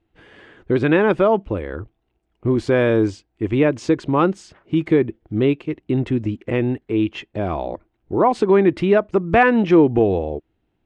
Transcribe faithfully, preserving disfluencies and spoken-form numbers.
There's an N F L player who says if he had six months, he could make it into the N H L. We're also going to tee up the Banjo Bowl.